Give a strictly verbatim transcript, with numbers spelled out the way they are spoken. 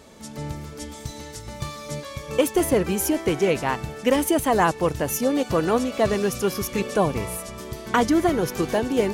Este servicio te llega gracias a la aportación económica de nuestros suscriptores. Ayúdanos tú también